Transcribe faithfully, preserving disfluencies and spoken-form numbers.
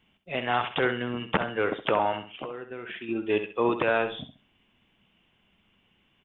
An afternoon thunderstorm further shielded Oda's